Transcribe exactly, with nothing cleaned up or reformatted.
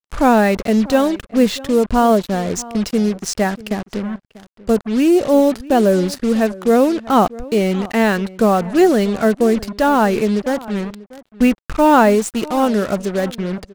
pride and don't wish to apologize," continued the staff captain. "But we old fellows who have grown up in, and, God willing, are going to die in the regiment, we prize the honor of the regiment,